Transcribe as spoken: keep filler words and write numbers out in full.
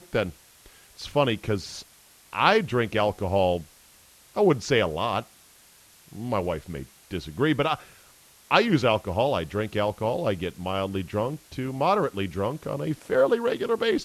then it's funny because I drink alcohol, I wouldn't say a lot. My wife may disagree, but I, I use alcohol. I drink alcohol. I get mildly drunk to moderately drunk on a fairly regular basis.